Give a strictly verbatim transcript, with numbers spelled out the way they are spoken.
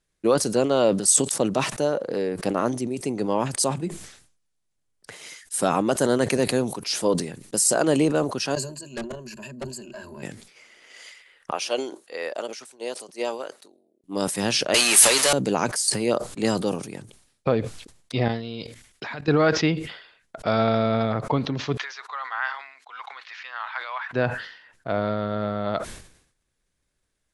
الوقت ده انا بالصدفة البحتة آه، كان عندي ميتنج مع واحد صاحبي. فعامة انا كده كده ما كنتش فاضي يعني، بس انا ليه بقى ما كنتش عايز انزل؟ لان انا مش بحب انزل القهوة يعني. عشان آه، انا بشوف ان هي تضييع وقت وما فيهاش اي فايدة، بالعكس هي ليها ضرر يعني. طيب، يعني لحد دلوقتي آه كنت المفروض تنزل كورة معاهم، كلكم متفقين على حاجة واحدة. آه